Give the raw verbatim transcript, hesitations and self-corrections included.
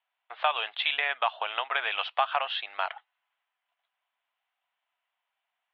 lanzado en Chile bajo el nombre de Los pájaros sin mar.